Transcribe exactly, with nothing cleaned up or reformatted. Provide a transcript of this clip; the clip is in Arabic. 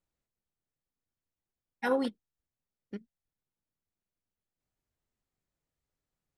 قوي.